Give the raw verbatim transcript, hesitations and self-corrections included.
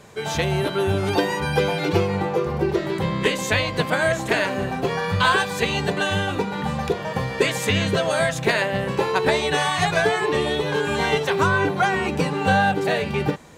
Shade of blue. This ain't the first time I've seen the blues. This is the worst kind of pain I ever knew. It's a heartbreaking, love-taking